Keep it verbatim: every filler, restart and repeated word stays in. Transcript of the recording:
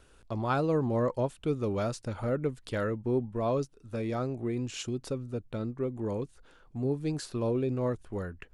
A mile or more off to the west, a herd of caribou browsed the young green shoots of the tundra growth, moving slowly northward.